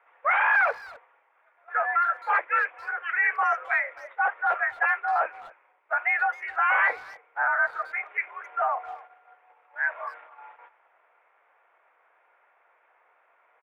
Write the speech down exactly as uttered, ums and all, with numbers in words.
¡Los motherfuckers! ¡Sufrimos, güey! ¡Estás atravesando sonidos y live para nuestro pinche gusto! ¡Huevos!